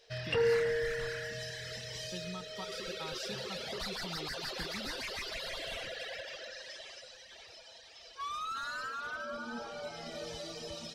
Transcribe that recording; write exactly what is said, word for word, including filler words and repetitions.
Es más fácil hacer las cosas como las escribes.